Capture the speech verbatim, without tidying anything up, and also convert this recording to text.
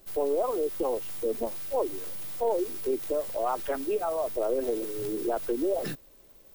poder de estos monopolios. Hoy esto ha cambiado a través de la pelea